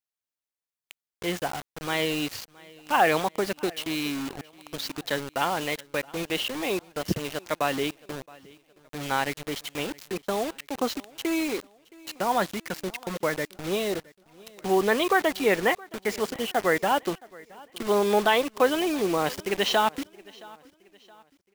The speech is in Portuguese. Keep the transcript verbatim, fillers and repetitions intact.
Exato, mas, cara, é uma coisa que eu te eu consigo te ajudar, né? Tipo, é com investimento. Assim, eu já trabalhei com, na área de investimentos, então, tipo, eu consigo te, te dar umas dicas assim de como guardar dinheiro. Tipo, não é nem guardar dinheiro, né? Porque se você deixar guardado, tipo, não dá em coisa nenhuma. Você tem que deixar